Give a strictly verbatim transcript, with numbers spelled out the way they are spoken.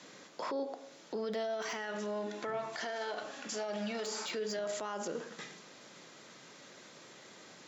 who would have broken the news to the father.